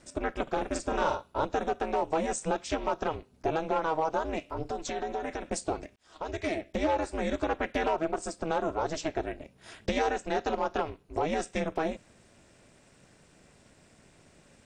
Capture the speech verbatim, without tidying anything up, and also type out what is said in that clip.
కనిపిస్తున్న అంతర్గతంగా వైఎస్ లక్ష్యం మాత్రం తెలంగాణ వాదాన్ని అంతం చేయడంగానే కనిపిస్తోంది. అందుకే టీఆర్ఎస్ ను ఇరుకున పెట్టేలా విమర్శిస్తున్నారు రాజశేఖర్ రెడ్డి. టీఆర్ఎస్ నేతలు మాత్రం వైఎస్ తీరుపై